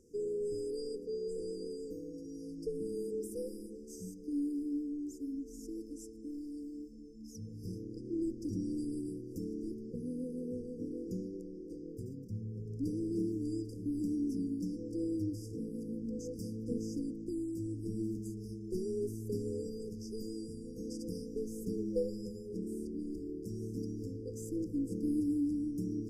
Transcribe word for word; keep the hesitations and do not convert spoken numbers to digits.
Something's